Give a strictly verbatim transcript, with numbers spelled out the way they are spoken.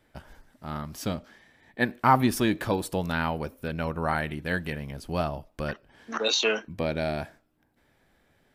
Um, so, and obviously Coastal now with the notoriety they're getting as well, but, yes, sir. but, uh,